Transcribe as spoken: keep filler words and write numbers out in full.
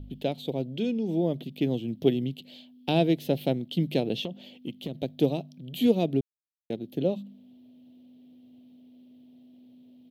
plus tard, sera de nouveau impliqué dans une polémique avec sa femme Kim Kardashian et qui impactera durablement la carrière de Taylor.